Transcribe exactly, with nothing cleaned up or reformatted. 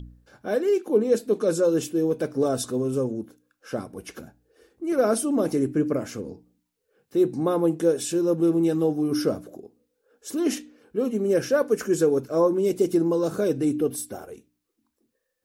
Алейку лестно казалось, что его так ласково зовут Шапочка. Не раз у матери припрашивал. Ты б, мамонька, шила бы мне новую шапку. Слышь, люди меня Шапочкой зовут, а у меня тятин Малахай, да и тот старый.